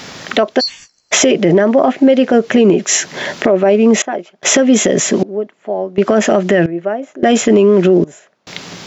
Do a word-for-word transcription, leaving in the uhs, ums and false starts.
Doctor said the number of medical clinics providing such services would fall because of the revised licensing rules.